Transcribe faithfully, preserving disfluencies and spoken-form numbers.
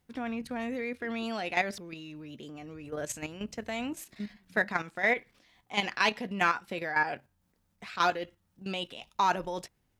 twenty twenty-three for me. Like, I was rereading and re-listening to things mm-hmm. for comfort, and I could not figure out how to make Audible